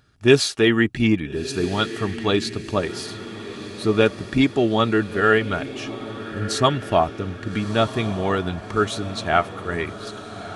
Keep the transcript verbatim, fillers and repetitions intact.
This they repeated as they went from place to place, so that the people wondered very much, and some thought them to be nothing more than persons half crazed.